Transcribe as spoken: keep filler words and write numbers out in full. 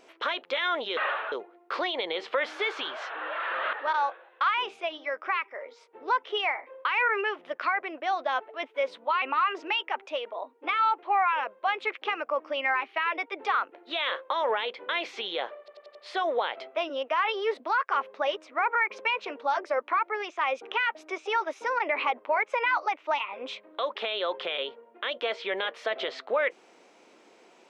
Pipe down, you. Cleaning is for sissies. Well, I say you're crackers. Look here. I removed the carbon buildup with this Y Mom's makeup table. Now I'll pour on a bunch of chemical cleaner I found at the dump. Yeah, all right. I see ya. So what? Then you gotta use block-off plates, rubber expansion plugs, or properly sized caps to seal the cylinder head ports and outlet flange. Okay, okay. I guess you're not such a squirt.